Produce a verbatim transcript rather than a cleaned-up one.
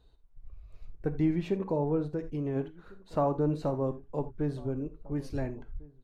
The division covers the inner, southern suburb of Brisbane, Queensland.